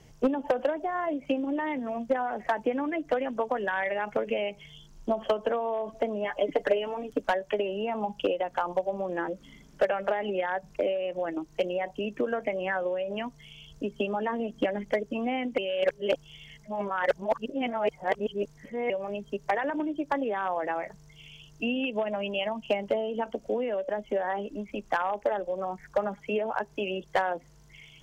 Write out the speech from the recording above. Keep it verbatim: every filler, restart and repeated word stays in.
Y nosotros ya hicimos la denuncia, o sea, tiene una historia un poco larga porque nosotros tenía ese predio municipal, creíamos que era campo comunal, pero en realidad, eh, bueno, tenía título, tenía dueño, hicimos las gestiones pertinentes, le tomaron bien, municipal a la municipalidad ahora, ¿verdad? Y bueno, vinieron gente de Isla Pucú y de otras ciudades incitados por algunos conocidos activistas